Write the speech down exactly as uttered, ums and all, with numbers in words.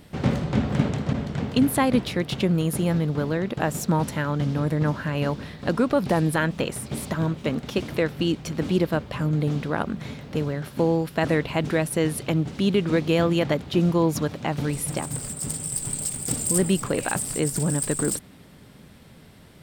Inside a church gymnasium in Willard, a small town in northern Ohio, a group of danzantes stomp and kick their feet to the beat of a pounding drum. They wear full feathered headdresses and beaded regalia that jingles with every step. Libby Cuevas is one of the group's